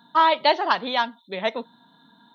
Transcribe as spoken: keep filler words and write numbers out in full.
ใช่ ได้สถานที่ยัง? หรือให้กู